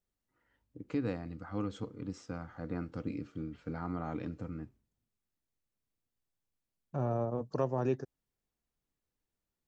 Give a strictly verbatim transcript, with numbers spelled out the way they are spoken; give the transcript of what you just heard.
كده يعني بحاول اسوق لسه حاليا طريقي في ال- في العمل على الانترنت. آه برافو عليك.